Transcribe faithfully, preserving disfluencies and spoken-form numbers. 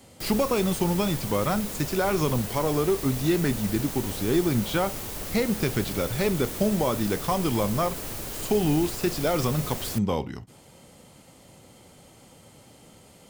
Şubat ayının sonundan itibaren Seçil Erzan'ın paraları ödeyemediği dedikodusu yayılınca hem tefeciler hem de fon vaadiyle kandırılanlar soluğu Seçil Erzan'ın kapısında alıyor.